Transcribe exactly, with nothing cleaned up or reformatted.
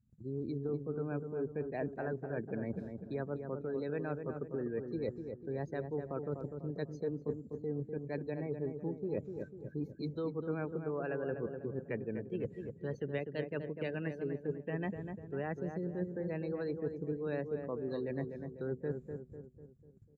जी, इस दो फ़ोटो में आपको इफ़ेक्ट अल अलग से ऐड करना है। यहाँ पर फ़ोटो इलेवन और फ़ोटो ट्वेल्व है, ठीक है? तो यहाँ से आपको फ़ोटो थर्टीन तक सेम सेम इफ़ेक्ट ऐड करना है इफ़ेक्ट टू, ठीक है? इस इस दो फ़ोटो में आपको दो अलग-अलग फ़ोटो इफ़ेक्ट ऐड करना है, ठीक है? तो ऐसे बैक करके आपको क्या करना है, सेव इफ़ेक्ट पे आना है। तो यहाँ से सेव इफ़ेक्ट पे जाने के बाद इफ़ेक्ट थ्री को ऐसे कॉपी कर लेना है। तो इफ़ेक्ट